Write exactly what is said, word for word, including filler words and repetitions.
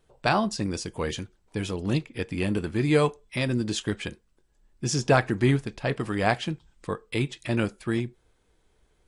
Balancing this equation, there's a link at the end of the video and in the description. This is Doctor B with the type of reaction for H N O three.